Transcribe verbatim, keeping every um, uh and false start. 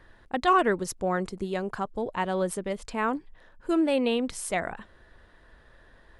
A daughter was born to the young couple at Elizabethtown, whom they named Sarah.